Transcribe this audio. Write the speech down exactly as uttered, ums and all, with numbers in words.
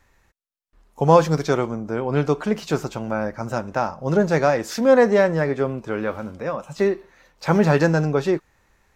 고마우신 구독자 여러분들, 오늘도 클릭해주셔서 정말 감사합니다. 오늘은 제가 수면에 대한 이야기 좀 드리려고 하는데요. 사실 잠을 잘 잔다는 것이